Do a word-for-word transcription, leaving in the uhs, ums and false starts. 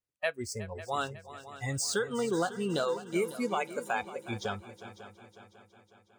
every single one, and certainly let me know if you like the fact that you jumped.